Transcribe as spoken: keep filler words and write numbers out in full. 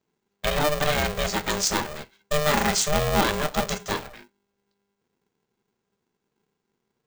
El hombre en vez de pensarme, iba resuelto a no contestarme.